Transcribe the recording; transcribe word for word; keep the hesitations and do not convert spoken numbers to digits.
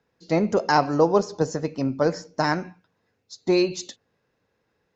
tend to have lower specific impulse than staged